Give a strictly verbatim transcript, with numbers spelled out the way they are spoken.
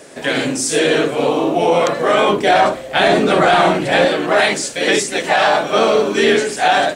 Then civil war broke out, and the Roundhead ranks faced the Cavaliers at